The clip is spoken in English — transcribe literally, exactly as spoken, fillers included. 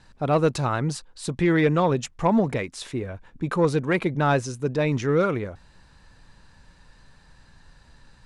At other times, superior knowledge promulgates fear because it recognizes the danger earlier.